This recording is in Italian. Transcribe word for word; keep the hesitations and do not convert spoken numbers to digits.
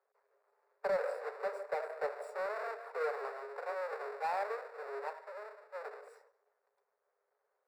Presso questa stazione fermano treni locali e rapidi servizi.